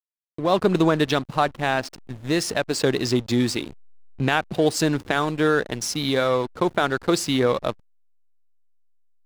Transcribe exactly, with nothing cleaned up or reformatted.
Welcome to the When to Jump podcast. This episode is a doozy. Matt Poulsen, founder and C E O, co-founder, co-C E O of